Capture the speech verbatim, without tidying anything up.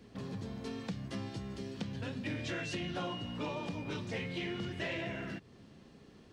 The New Jersey Local will take you there.